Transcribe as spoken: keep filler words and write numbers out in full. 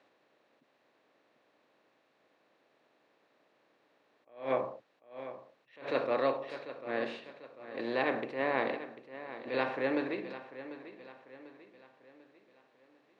اه شكلك قربت. ماشي. اللاعب بتاعي بيلعب في ريال مدريد.